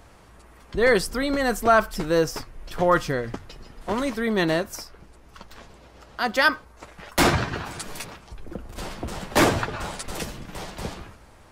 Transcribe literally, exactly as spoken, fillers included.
There is three minutes left to this torture. Only three minutes. Ah, jump!